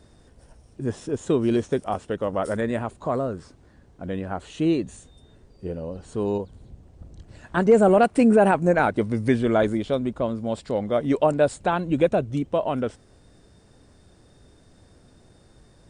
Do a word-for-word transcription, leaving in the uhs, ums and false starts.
This is a surrealistic aspect of art. And then you have colors, and then you have shades, you know. So, and there's a lot of things that happen in art. Your visualization becomes more stronger. You understand, you get a deeper understanding